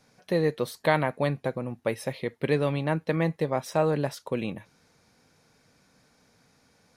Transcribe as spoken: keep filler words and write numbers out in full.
La parte de Toscana cuenta con un paisaje predominantemente basado en las colinas.